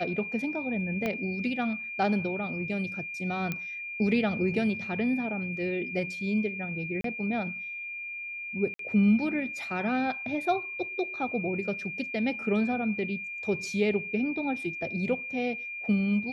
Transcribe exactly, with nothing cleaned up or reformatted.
이렇게 생각을 했는데 우리랑 나는 너랑 의견이 같지만 우리랑 의견이 다른 사람들, 내 지인들이랑 얘기를 해보면 왜 공부를 잘해서 똑똑하고 머리가 좋기 때문에 그런 사람들이 더 지혜롭게 행동할 수 있다. 이렇게 공부